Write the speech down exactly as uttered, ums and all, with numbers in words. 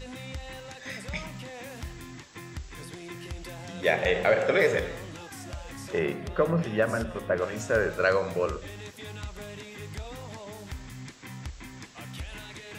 Ya, eh, a ver, te lo voy a hacer. Eh, ¿Cómo se llama el protagonista de Dragon Ball?